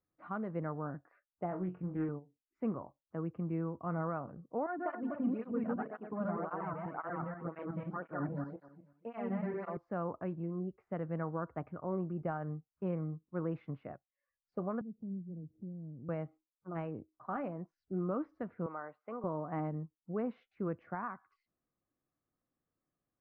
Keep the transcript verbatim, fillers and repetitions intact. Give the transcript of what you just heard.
ton of inner work that we can do single, that we can do on our own, or that we can do with other people in our lives that are romantic partners. And there's also a unique set of inner work that can only be done in relationship. So one of the things that I hear with my clients, most of whom are single and wish to attract